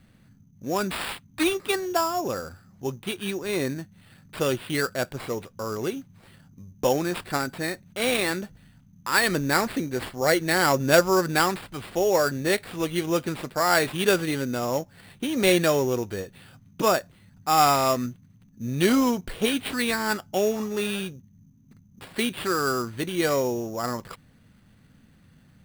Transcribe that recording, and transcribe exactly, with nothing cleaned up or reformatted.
One stinking dollar will get you in to hear episodes early, bonus content, and I am announcing this right now, never announced before. Nick's look, even looking surprised. He doesn't even know. He may know a little bit. But, um, new Patreon-only feature video, I don't know what to call it.